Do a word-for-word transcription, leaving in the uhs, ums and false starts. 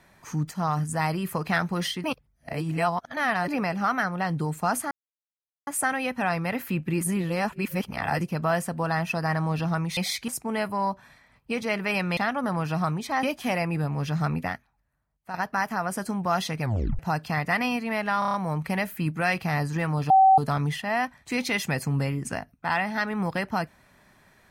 کوتاه، ظریف و کم پشتی ریمل ها معمولا دو فاز هستن و یه پرایمر فیبری زیر بیفک میارادی که باعث بلند شدن موجه ها میشه اشکیسپونه و یه جلوه میشن رو به موجه ها میشه، یه کرمی به موجه ها میدن. فقط باید حواستون باشه که پاک کردن این ریمل ها ممکنه فیبرایی که از روی موجه جدا میشه توی چشمتون بریزه. برای همین موقع پاک